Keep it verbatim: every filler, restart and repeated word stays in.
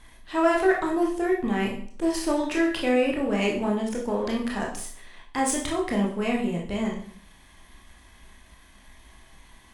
However, on the third night the soldier carried away one of the golden cups as a token of where he had been.